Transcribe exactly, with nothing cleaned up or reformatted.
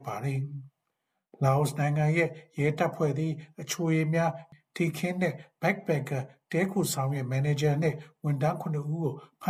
ပါတယ်။လာအိုနိုင်ငံရဲ့ရဲတပ်ဖွဲ့သည်အချိုရည်များတီခင်းနဲ့ backpacker တဲခိုဆောင်ရဲ့မန်နေဂျာနဲ့ဝန်ထမ်းခုနှစ်ဦးကိုဖ